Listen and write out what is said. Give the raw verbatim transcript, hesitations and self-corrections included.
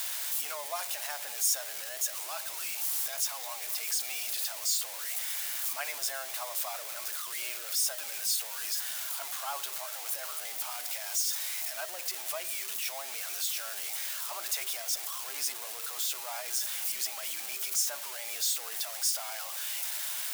You know, a lot can happen in seven minutes, and luckily, that's how long it takes me to tell a story. My name is Aaron Califato, and I'm the creator of seven minute Stories. I'm proud to partner with Evergreen Podcasts, and I'd like to invite you to join me on this journey. I'm going to take you on some crazy roller coaster rides using my unique extemporaneous storytelling style.